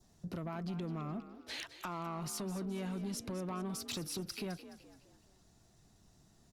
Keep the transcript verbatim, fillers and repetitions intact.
provádí doma a jsou hodně, hodně spojováno s předsudky, jak